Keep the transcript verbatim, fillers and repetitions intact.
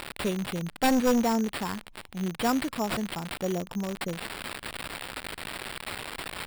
train came thundering down the track, and he jumped across in front of the locomotive.